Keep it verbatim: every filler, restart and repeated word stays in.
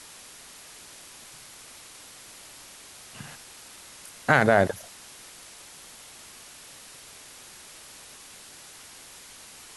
อ่าได้ได้